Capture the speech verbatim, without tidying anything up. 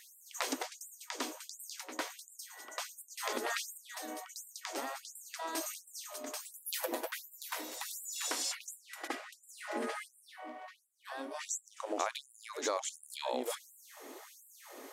Komm rein, Junge, auf.